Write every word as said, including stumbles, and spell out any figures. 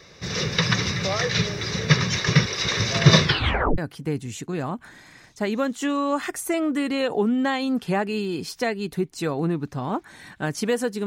기대해 주시고요. 자, 이번 주 학생들의 온라인 개학이 시작이 됐죠. 오늘부터. 아, 집에서 지금